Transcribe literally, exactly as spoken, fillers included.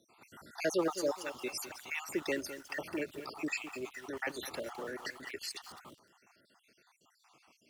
As a result of this, it begins with definite exclusion in the register where it is used.